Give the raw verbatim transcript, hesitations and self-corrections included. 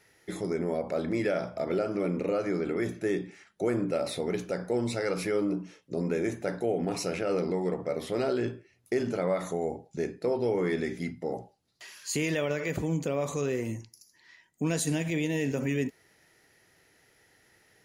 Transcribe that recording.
Hijo de Nueva Palmira, hablando en Radio del Oeste, cuenta sobre esta consagración donde destacó, más allá del logro personal, el trabajo de todo el equipo. Sí, la verdad que fue un trabajo de un nacional que viene del dos mil veinte.